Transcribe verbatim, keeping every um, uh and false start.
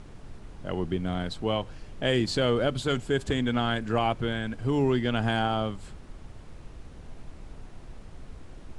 That would be nice. Well, hey, so episode fifteen tonight, dropping. Who are we going to have?